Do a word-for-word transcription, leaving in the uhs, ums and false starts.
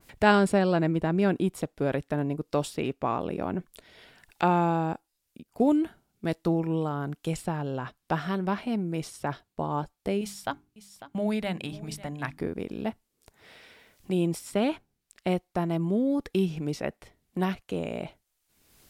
Tämä on sellainen, mitä minä olen itse pyörittänyt niin kuin tosi paljon. Ää, kun me tullaan kesällä vähän vähemmissä vaatteissa muiden ihmisten näkyville, niin se, että ne muut ihmiset näkee